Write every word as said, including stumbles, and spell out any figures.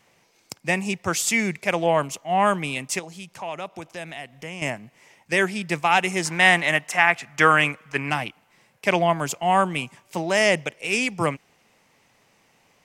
Then he pursued Chedorlaomer's army until he caught up with them at Dan. There he divided his men and attacked during the night. Chedorlaomer's army fled, but Abram